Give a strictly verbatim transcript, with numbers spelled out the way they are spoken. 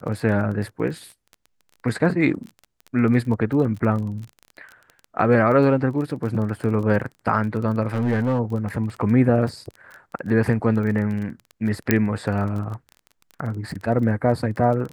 O sea, después, pues casi lo mismo que tú, en plan, a ver, ahora durante el curso pues no lo suelo ver tanto, tanto a la familia, ¿no? Bueno, hacemos comidas, de vez en cuando vienen mis primos a, a visitarme a casa y tal,